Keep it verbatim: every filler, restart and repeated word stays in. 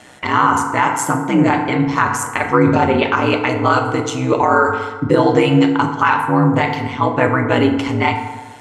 ask. That's something that impacts everybody. I, I love that you are building a platform that can help everybody connect